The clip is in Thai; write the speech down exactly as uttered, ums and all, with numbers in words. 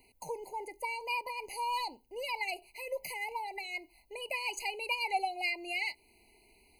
คุณควรจะจ้างแม่บ้านเพิ่มนี่อะไรให้ลูกค้ารอนานไม่ได้ใช้ไม่ได้เลยโรงแรมเนี้ย